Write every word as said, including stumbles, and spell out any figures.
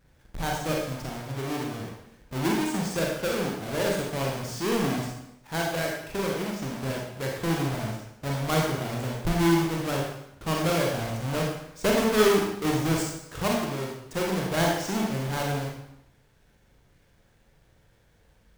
Past up sometimes. I believe in it. But we can see Seth Curry, as a part of the series, have that killer instinct that, that Kobe has, that Michael has, that people like Carmelo has. You know? Stephen Curry is just comfortable taking a back seat and having